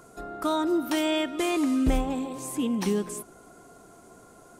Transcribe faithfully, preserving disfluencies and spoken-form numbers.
Con về bên mẹ xin được